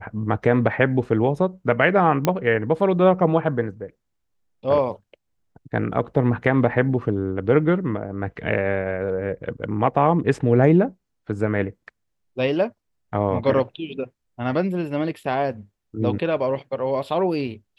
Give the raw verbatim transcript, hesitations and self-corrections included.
مكان بحبه في الوسط ده بعيدا عن بف... يعني بافالو ده رقم واحد بالنسبه لي. كان اه. كان اكتر مكان بحبه في البرجر م... مك... آه... مطعم اسمه ليلى في الزمالك. ليلى. اه ما كان. جربتوش ده. انا بنزل الزمالك ساعات. لو مم. كده ابقى اروح جرب. هو اسعاره ايه؟